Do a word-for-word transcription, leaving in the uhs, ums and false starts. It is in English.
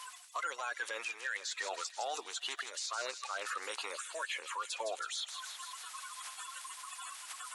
Utter lack of engineering skill was all that was keeping the Silent Pine from making a fortune for its holders.